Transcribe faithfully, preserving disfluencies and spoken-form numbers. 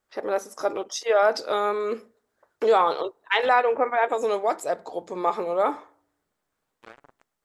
Ich habe mir das jetzt gerade notiert. Ähm, ja, und Einladung können wir einfach so eine WhatsApp-Gruppe machen, oder?